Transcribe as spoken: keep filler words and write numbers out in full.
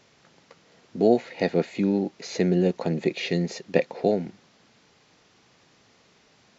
both have a few similar convictions back home